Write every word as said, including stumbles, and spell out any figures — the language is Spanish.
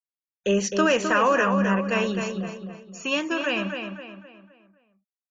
Esto es ahora un arcaísmo, siendo R E M.